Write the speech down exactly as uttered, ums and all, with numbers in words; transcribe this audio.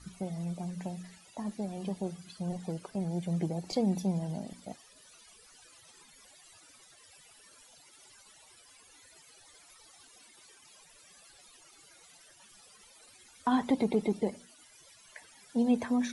自然当中，大自然就会无形的回馈你一种比较镇静的能量。啊，对对对对对，因为他们说